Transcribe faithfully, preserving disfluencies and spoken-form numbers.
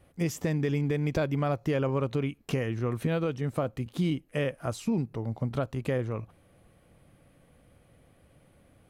estende l'indennità di malattia ai lavoratori casual. Fino ad oggi infatti chi è assunto con contratti casual